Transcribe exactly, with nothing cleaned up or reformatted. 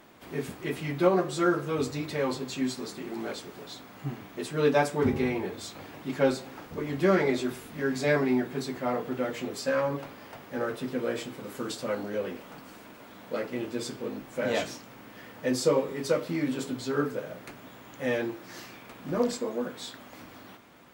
If, if you don't observe those details, it's useless to even mess with this. Hmm. It's really, that's where the gain is. Because what you're doing is you're, you're examining your pizzicato production of sound and articulation for the first time, really, like in a disciplined fashion. Yes. And so it's up to you to just observe that and notice what works.